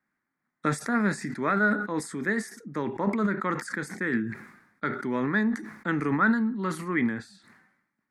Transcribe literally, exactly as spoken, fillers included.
Estava situada al sud-est del poble de Cortscastell; actualment en romanen les ruïnes.